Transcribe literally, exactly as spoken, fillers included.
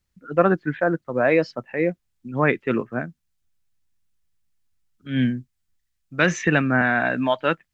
ردة الفعل الطبيعية السطحية إن هو يقتله، فاهم؟ امم بس لما المعطيات